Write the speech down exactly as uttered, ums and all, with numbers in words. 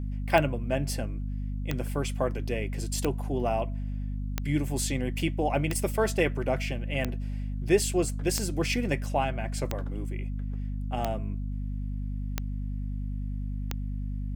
kind of momentum in the first part of the day because it's still cool out, beautiful scenery, people. I mean, it's the first day of production, and this was this is we're shooting the climax of our movie. Um,